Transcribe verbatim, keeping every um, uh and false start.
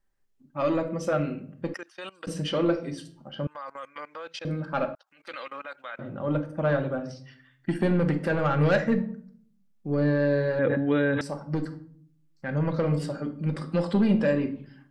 هقول لك مثلا فكرة فيلم، بس مش هقول لك اسمه عشان ما ما ما نقعدش ان انا حرقت. ممكن اقوله لك بعدين، اقول لك اتفرج عليه بعدين. في فيلم بيتكلم عن واحد و... وصاحبته. يعني هما كانوا متصاحب... مت- مخطوبين تقريبا.